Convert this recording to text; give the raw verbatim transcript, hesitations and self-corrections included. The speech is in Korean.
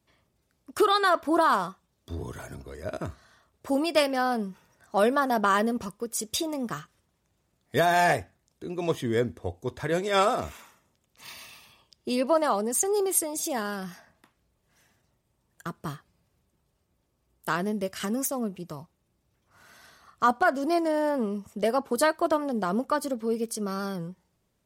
그러나 보라. 뭐라는 거야? 봄이 되면 얼마나 많은 벚꽃이 피는가. 야, 뜬금없이 웬 벚꽃 타령이야? 일본의 어느 스님이 쓴 시야. 아빠, 나는 내 가능성을 믿어. 아빠 눈에는 내가 보잘것없는 나뭇가지로 보이겠지만